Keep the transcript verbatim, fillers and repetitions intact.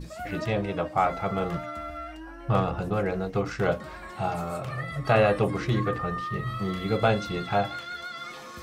是建立的话，他们呃很多人呢都是呃大家都不是一个团体，你一个班级他